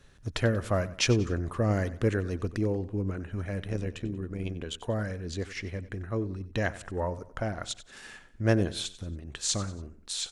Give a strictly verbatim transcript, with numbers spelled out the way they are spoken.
The terrified children cried bitterly, but the old woman, who had hitherto remained as quiet as if she had been wholly deaf to all that passed, menaced them into silence.